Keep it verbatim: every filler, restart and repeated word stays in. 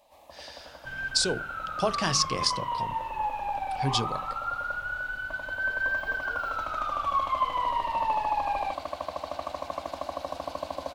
So, podcast guest dot com. How does it work?